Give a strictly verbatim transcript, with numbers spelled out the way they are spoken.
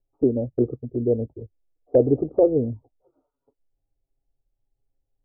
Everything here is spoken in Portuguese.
Sim, né? Sei que eu tô entendendo aqui. Você abriu tudo sozinho.